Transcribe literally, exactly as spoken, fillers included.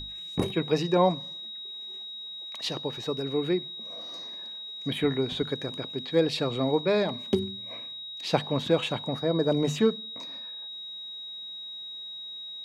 Monsieur le Président, cher professeur Delvolvé, Monsieur le secrétaire perpétuel, cher Jean Robert, chers consoeurs, chers confrères, mesdames, messieurs,